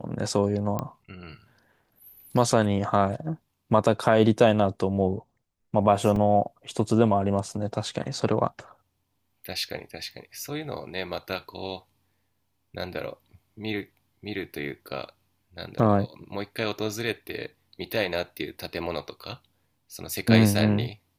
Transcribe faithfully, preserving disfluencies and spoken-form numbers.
もんね、そういうのは。うん。まさに、はい。また帰りたいなと思う、まあ、場所の一つでもありますね。確かに、それは。確かに確かに。そういうのをね、またこう、なんだろう、見る、見るというか、なんだろう、はい。こう、もう一回訪れてみたいなっていう建物とか、その世界遺うんうん。産に